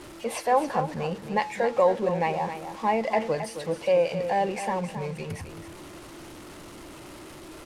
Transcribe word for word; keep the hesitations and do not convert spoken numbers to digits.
His film company, Metro-Goldwyn-Mayer, hired Edwards to appear in early sound movies.